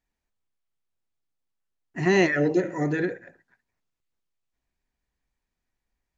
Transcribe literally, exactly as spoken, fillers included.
হ্যাঁ, ওদের ওদের